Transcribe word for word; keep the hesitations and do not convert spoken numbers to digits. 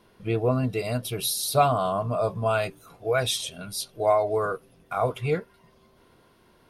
Be willing to answer some of my questions while we're out here?